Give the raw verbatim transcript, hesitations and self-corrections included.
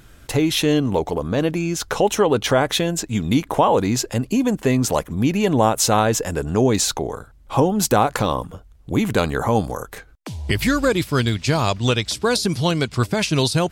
Local amenities, cultural attractions, unique qualities, and even things like median lot size and a noise score. Homes dot com. We've done your homework. If you're ready for a new job, let Express Employment Professionals help